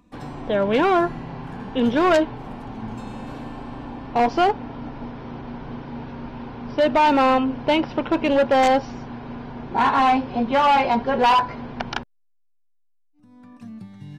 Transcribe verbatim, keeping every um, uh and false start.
There we are. Enjoy. Also, say bye, Mom. Thanks for cooking with us. Bye. Enjoy and good luck.